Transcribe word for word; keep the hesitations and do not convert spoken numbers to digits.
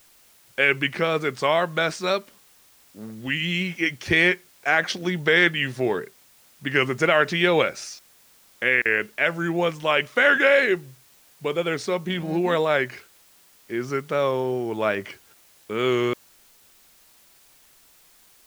And because it's our mess up, we it can't actually ban you for it. Because it's in our T O S. And everyone's like, fair game! But then there's some people who are like, is it though? Like, uh...